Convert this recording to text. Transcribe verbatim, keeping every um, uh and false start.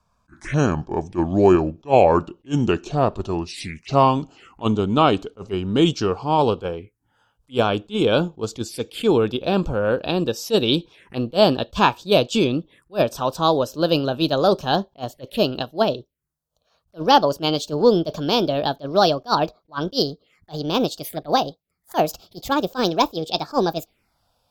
the camp of the royal guard in the capital Xuchang on the night of a major holiday. The idea was to secure the emperor and the city, and then attack Yejun, where Cao Cao was living la vida loca as the king of Wei. The rebels managed to wound the commander of the royal guard, Wang Bi, but he managed to slip away. First, he tried to find refuge at the home of his